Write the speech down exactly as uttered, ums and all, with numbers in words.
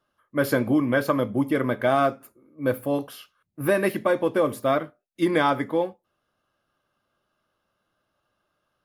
με Sengun μέσα, με Booker, με Cat, με Fox. Δεν έχει πάει ποτέ All-Star. Είναι άδικο.